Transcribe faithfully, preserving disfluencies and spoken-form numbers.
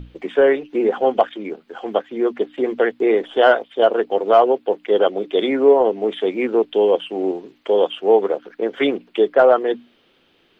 dieciséis, y dejó un vacío, dejó un vacío que siempre eh, se, ha, se ha recordado porque era muy querido, muy seguido toda su, toda su obra. En fin, que cada mes